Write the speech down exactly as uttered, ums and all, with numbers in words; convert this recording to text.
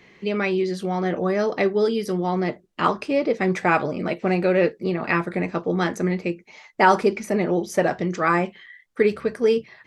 I use walnut oil. I will use a walnut alkyd if I'm traveling. Like when I go to, you know, Africa in a couple months, I'm going to take the alkyd because then it will set up and dry pretty quickly.